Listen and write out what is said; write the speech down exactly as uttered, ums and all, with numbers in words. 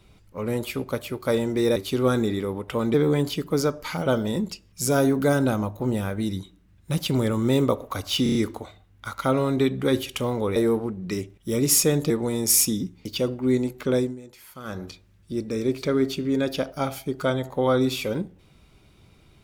olw'enkyukakyuka y'embeera ekirwanirira obutonde bw'enkiiko za Paalamenti za Uganda amakumi abiri. Nakimwero mmemba ku kakiiko akalondeddwa ekitongole y'obudde yali ssente bw'ensi ekya Green Climate Fund, ye Director w'ekibiina kya African Coalition